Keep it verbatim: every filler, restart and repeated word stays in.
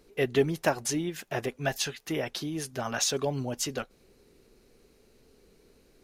est demi-tardive avec maturité acquise dans la seconde moitié d'octobre.